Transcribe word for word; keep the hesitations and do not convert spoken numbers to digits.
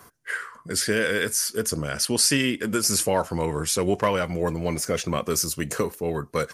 It's it's it's a mess. We'll see. This is far from over, so we'll probably have more than one discussion about this as we go forward. But